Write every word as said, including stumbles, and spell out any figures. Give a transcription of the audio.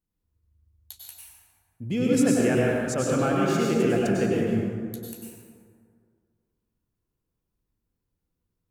Biyu bisa biyar sau tamanin shi ne talatin da biyu.